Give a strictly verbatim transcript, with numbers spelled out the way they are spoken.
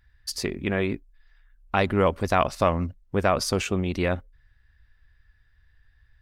to. You know, I grew up without a phone, without social media.